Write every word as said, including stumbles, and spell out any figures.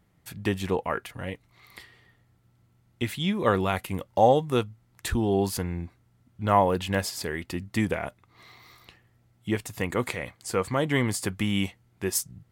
digital art, right? If you are lacking all the tools and knowledge necessary to do that, you have to think, okay, so if my dream is to be this